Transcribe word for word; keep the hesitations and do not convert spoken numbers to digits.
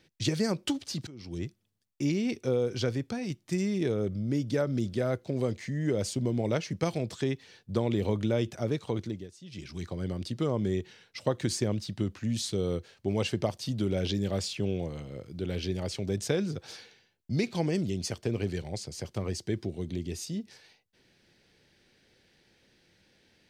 J'y avais un tout petit peu joué et euh, j'avais pas été euh, méga méga convaincu à ce moment-là. Je suis pas rentré dans les roguelites avec Rogue Legacy. J'y ai joué quand même un petit peu, hein, mais je crois que c'est un petit peu plus. Euh, bon, moi, je fais partie de la génération euh, de la génération Dead Cells, mais quand même, il y a une certaine révérence, un certain respect pour Rogue Legacy.